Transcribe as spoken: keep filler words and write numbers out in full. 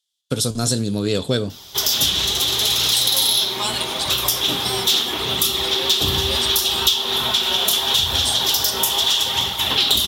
personas del mismo videojuego.